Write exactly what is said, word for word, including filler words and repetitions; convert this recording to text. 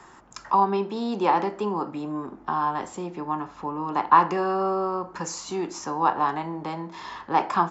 or maybe the other thing would be mm, uh let's say if you want to follow like other pursuits or what lah then then like